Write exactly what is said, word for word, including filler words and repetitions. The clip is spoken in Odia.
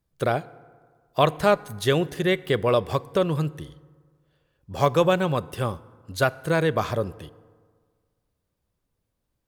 ତ୍ରା ଅର୍ଥାତ୍ ଯେଉଁଥିରେ କେବଳ ଭକ୍ତ ନୁହନ୍ତି, ଭଗବାନ ମଧ୍ୟ ଯାତ୍ରାରେ ବାହାରନ୍ତି ।